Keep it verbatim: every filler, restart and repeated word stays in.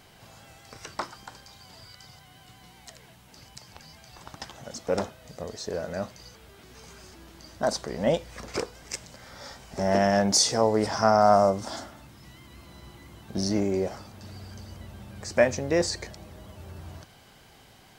That's better. You probably see that now. That's pretty neat. And here we have the expansion disc.